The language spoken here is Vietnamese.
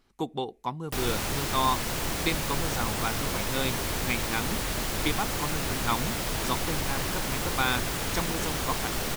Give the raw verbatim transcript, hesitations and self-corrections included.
cục bộ có mưa vừa, mưa to, đêm có mưa rào và dông vài nơi, ngày nắng, phía Bắc có nơi nắng nóng, gió Tây Nam cấp hai, cấp ba, trong mưa dông có khả năng